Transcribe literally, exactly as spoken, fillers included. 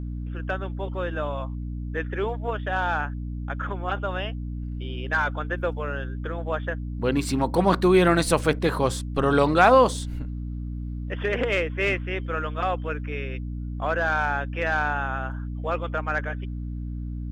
disfrutando un poco de lo del triunfo, ya acomodándome y nada, contento por el triunfo ayer. Buenísimo. ¿Cómo estuvieron esos festejos? ¿Prolongados? Sí, sí, sí, prolongados porque ahora queda jugar contra Maracasí